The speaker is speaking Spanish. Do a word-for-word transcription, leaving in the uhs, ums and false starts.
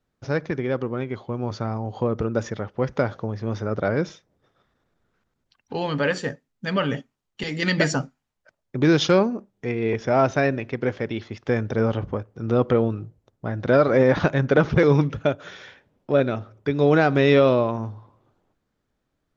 ¿Sabes que te quería proponer que juguemos a un juego de preguntas y respuestas como hicimos la otra vez? Uh, me parece. Démosle. ¿Qui- ¿Quién Da- empieza? Empiezo yo, eh, se va a basar en qué preferís, ¿viste? Entre dos respuestas, entre dos preguntas. Bueno, entre, dos- eh, entre dos preguntas. Bueno, tengo una medio,